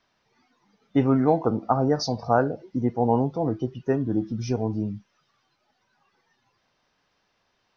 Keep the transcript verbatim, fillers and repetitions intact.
Évoluant comme arrière central, il est pendant longtemps le capitaine de l'équipe girondine.